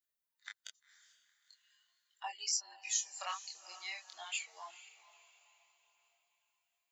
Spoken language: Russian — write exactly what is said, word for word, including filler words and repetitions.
алиса напиши франки угоняют нашу лампу